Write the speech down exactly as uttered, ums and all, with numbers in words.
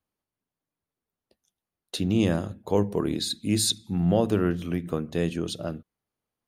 "Tinea corporis" is moderately contagious and